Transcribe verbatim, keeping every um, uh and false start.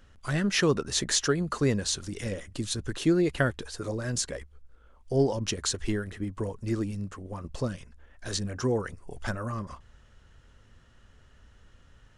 I am sure that this extreme clearness of the air gives a peculiar character to the landscape, all objects appearing to be brought nearly into one plane, as in a drawing or panorama.